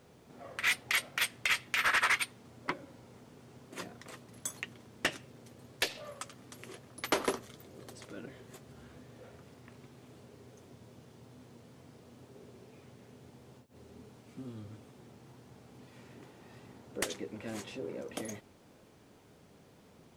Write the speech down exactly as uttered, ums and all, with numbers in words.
That's better. Hmm. Bird's getting kind of chilly out here.